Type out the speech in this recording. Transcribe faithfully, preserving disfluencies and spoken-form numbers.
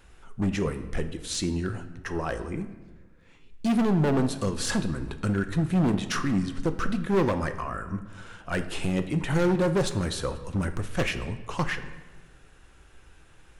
rejoined Pedgift Senior dryly. "Even in moments of sentiment under convenient trees with a pretty girl on my arm, I can't entirely divest myself of my professional caution."